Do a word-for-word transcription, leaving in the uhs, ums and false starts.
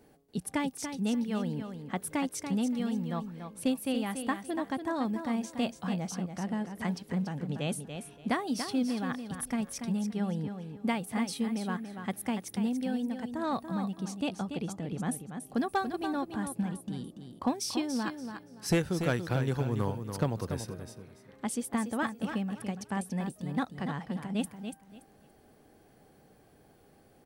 五日市記念病院、廿日市記念病院の先生やスタッフの方をお迎えしてお話を伺うさんじゅっぷん番組です。だいいっ週目は五日市記念病院、だいさん週目は廿日市記念病院の方をお招きしてお送りしております。この番組のパーソナリティ、今週は清風会管理本部の塚本です。アシスタントは エフエム 廿日市パーソナリティの香川文香です。